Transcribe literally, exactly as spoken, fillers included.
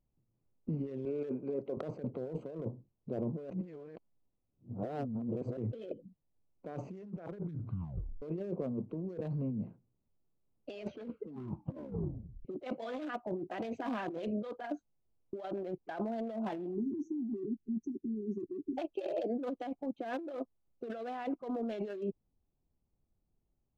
Y él le, le toca hacer todo solo. Ya no puede hacer nada, Andrés. Paciente arrepentido. Historia de cuando tú eras niña. Eso es claro. Tú te pones a contar esas anécdotas cuando estamos en los anuncios. Es que él no está escuchando. Tú lo ves a él como medio